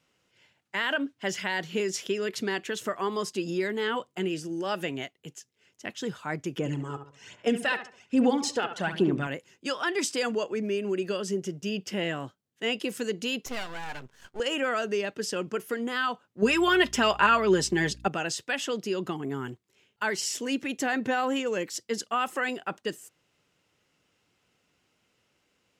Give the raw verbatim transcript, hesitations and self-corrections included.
Adam has had his Helix mattress for almost a year now, and he's loving it. It's it's actually hard to get him up. In fact, he won't stop talking about it. You'll understand what we mean when he goes into detail. Thank you for the detail, Adam, later on the episode. But for now, we want to tell our listeners about a special deal going on. Our Sleepy Time Pal Helix is offering up to